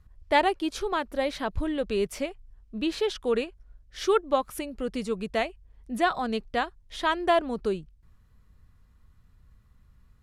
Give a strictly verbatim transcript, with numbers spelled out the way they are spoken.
তারা কিছু মাত্রায় সাফল্য পেয়েছে, বিশেষ করে শুট বক্সিং প্রতিযোগিতায়, যা অনেকটা সান্দার মতোই।